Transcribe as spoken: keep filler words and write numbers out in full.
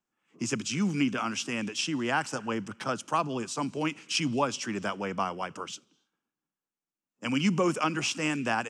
He said, but you need to understand that she reacts that way because probably at some point she was treated that way by a white person. And when you both understand that,